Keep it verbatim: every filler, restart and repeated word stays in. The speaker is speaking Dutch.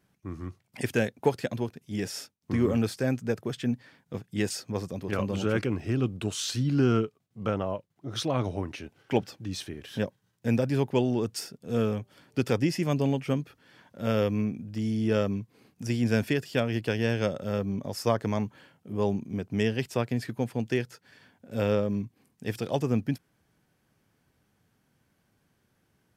Mm-hmm. Heeft hij kort geantwoord, yes. Do you understand that question? Of yes, was het antwoord ja, van Donald Trump. Dus eigenlijk een hele dociele, bijna een geslagen hondje. Klopt. Die sfeer. Ja. En dat is ook wel het, uh, de traditie van Donald Trump, um, die um, zich in zijn veertigjarige carrière um, als zakenman wel met meer rechtszaken is geconfronteerd. Um, heeft er altijd een punt